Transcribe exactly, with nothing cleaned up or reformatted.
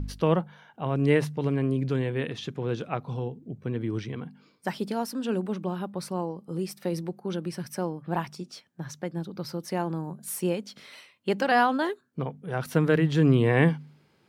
store, ale dnes podľa mňa nikto nevie ešte povedať, že ako ho úplne využijeme. Zachytila som, že Ľuboš Blaha poslal list Facebooku, že by sa chcel vrátiť naspäť na túto sociálnu sieť. Je to reálne? No, ja chcem veriť, že nie.